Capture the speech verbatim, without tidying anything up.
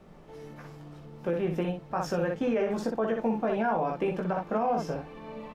Então ele vem passando aqui e aí você pode acompanhar, ó, dentro da prosa,